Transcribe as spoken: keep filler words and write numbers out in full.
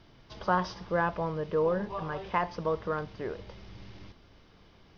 Plastic wrap on the door, and my cat's about to run through it.